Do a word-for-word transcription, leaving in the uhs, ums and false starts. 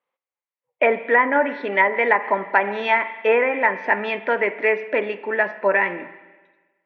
El plan original de la compañía era el lanzamiento de tres películas por año.